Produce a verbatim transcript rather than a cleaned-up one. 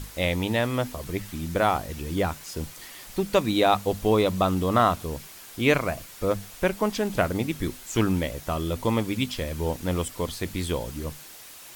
Eminem, Fabri Fibra e J-Ax. Tuttavia ho poi abbandonato il rap per concentrarmi di più sul metal, come vi dicevo nello scorso episodio.